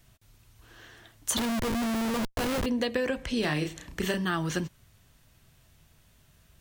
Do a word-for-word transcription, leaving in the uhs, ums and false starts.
Tra'n bod mewn aelodau o'r Undeb Ewropeaidd, bydd y nawdd yn